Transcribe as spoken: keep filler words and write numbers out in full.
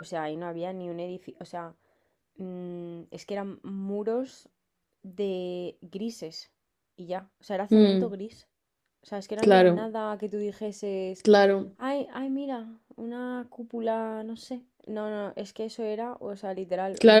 O sea, ahí no había ni un edificio, o sea, mmm, es que eran muros de grises y ya, o sea, era cemento mm, gris. O sea, es que no había claro, nada que tú dijeses, claro. ay, ay, mira, una cúpula, no sé. No, no, es que eso era, o sea, literal, Claro,